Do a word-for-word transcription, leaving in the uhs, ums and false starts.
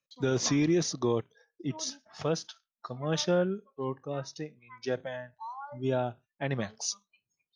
The series got its first commercial broadcasting in Japan via Animax.